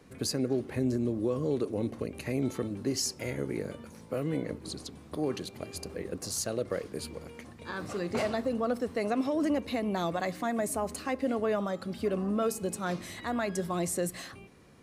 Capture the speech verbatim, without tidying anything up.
percent of all pens in the world at one point came from this area of Birmingham. It's a gorgeous place to be and to celebrate this work. Absolutely, and I think one of the things, I'm holding a pen now, but I find myself typing away on my computer most of the time and my devices.